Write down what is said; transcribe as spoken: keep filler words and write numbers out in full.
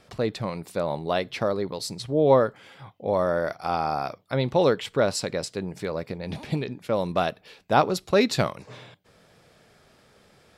Playtone film like Charlie Wilson's War, or uh, I mean, Polar Express, I guess, didn't feel like an independent film, but that was Playtone.